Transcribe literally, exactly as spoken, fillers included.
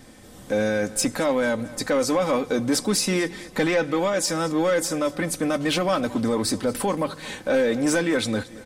Цікавая, цікавая завага. Дыскусіі, калі адбываюцца, яны адбываюцца на, в прынцыпе, на абмежаваных у Беларусі платформах незалежных.